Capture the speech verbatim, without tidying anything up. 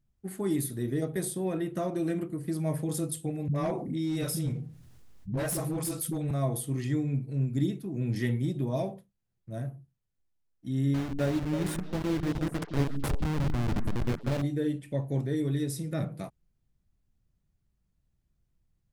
Foi isso, daí veio a pessoa ali e tal, daí eu lembro que eu fiz uma força descomunal e assim, nessa força descomunal surgiu um, um grito, um gemido alto, né? E daí nisso, quando eu olhei ali, daí tipo, acordei, olhei assim, tá, tá.